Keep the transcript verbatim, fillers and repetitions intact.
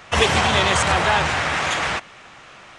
Peki Milen Eskal'den